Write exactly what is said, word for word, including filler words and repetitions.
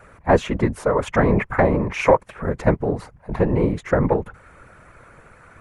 As she did so, a strange pain shot through her temples, and her knees trembled.